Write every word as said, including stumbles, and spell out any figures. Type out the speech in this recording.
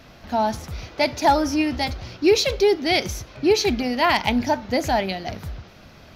podcast that tells you that you should do this, you should do that, and cut this out of your life.